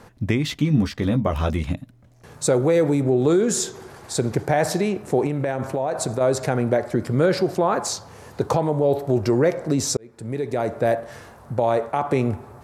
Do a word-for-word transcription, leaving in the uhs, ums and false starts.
देश की मुश्किलें बढ़ा दी हैं। So where we will lose some capacity for inbound flights of those coming back through commercial flights, the Commonwealth will directly seek to mitigate that by upping